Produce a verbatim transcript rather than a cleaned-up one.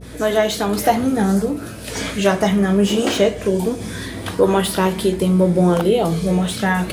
Nós já estamos terminando, já terminamos de encher tudo. Vou mostrar aqui, tem bombom ali, ó. Vou mostrar